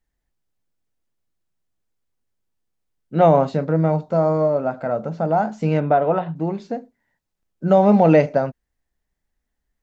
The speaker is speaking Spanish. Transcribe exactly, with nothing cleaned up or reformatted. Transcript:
No, siempre me ha gustado las caraotas saladas, sin embargo, las dulces no me molestan.